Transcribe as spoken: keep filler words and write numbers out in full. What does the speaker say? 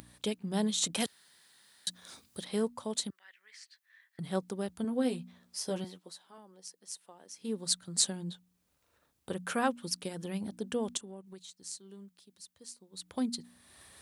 Jack managed to get it, but Hale caught him by the wrist and held the weapon away so that it was harmless as far as he was concerned. But a crowd was gathering at the door toward which the saloon keeper's pistol was pointed.